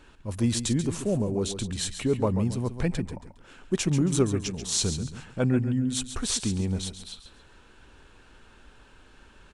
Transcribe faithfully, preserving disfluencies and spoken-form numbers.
Of these two, the former was to be secured by means of a pentagon, which removes original sin and renews pristine innocence.